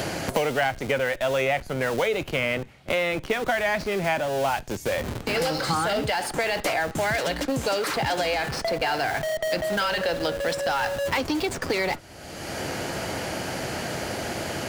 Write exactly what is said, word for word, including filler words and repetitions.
Photographed together at L A X on their way to Cannes, and Kim Kardashian had a lot to say. They look so desperate at the airport. Like, who goes to L A X together? It's not a good look for Scott. I think it's clear to